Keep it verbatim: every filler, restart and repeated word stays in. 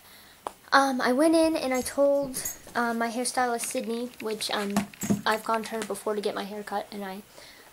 Um, I went in and I told um, my hairstylist, Sydney, which um, I've gone to her before to get my hair cut, and I